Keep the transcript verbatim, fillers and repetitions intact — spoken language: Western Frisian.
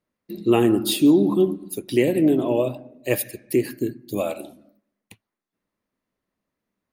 Hieryn leine tsjûgen ferklearringen ôf efter tichte doarren.